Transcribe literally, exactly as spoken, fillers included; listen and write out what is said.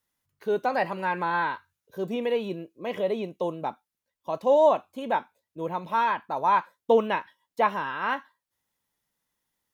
คือตั้งแต่ทำงานมาคือพี่ไม่ได้ยินไม่เคยได้ยินตุลแบบขอโทษที่แบบหนูทำพลาดแต่ว่าตุลน่ะจะหา